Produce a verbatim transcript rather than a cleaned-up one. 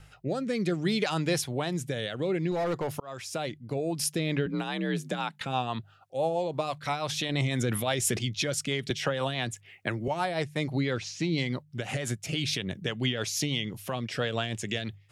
One thing to read on this Wednesday, I wrote a new article for our site, gold standard niners dot com, all about Kyle Shanahan's advice that he just gave to Trey Lance and why I think we are seeing the hesitation that we are seeing from Trey Lance. Again,